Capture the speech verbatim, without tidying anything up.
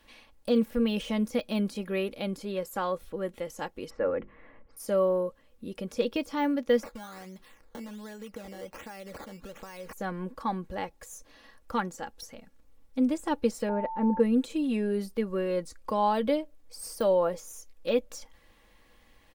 information to integrate into yourself with this episode. So you can take your time with this one, and I'm really going to try to simplify some complex concepts here. In this episode, I'm going to use the words God, source, it.